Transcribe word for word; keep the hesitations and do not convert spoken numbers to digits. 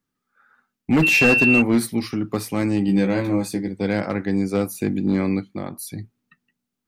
Мы тщательно выслушали послание Генерального секретаря Организации Объединенных Наций.